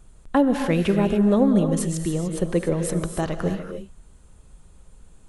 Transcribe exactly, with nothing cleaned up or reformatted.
"I'm afraid you're rather lonely, Missus Beale," said the girl sympathetically.